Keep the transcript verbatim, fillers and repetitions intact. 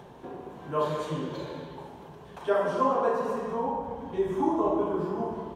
leur utile. Car Jean a baptisé d'eau, et vous, dans peu de jours,